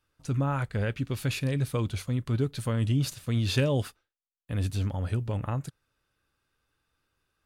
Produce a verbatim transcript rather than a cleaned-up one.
te maken? Heb je professionele foto's van je producten, van je diensten, van jezelf? En dan zitten ze hem allemaal heel bang aan te